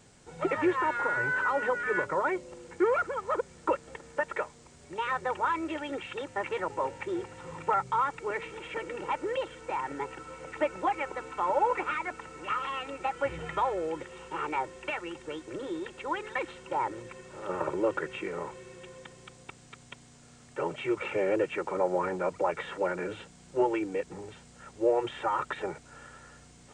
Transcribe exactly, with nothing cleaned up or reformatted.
If you stop crying, I'll help you look, all right? Good. Let's go. Now, the wandering sheep of Little Bo Peep were off where she shouldn't have missed them. But one of the fold had a plan that was bold and a very great need to enlist them. Oh, look at you. Don't you care that you're gonna wind up like sweaters, woolly mittens, warm socks, and